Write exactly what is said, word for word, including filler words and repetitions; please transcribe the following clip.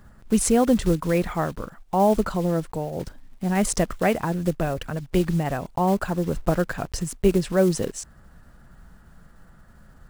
We sailed into a great harbor, all the color of gold, and I stepped right out of the boat on a big meadow, all covered with buttercups as big as roses.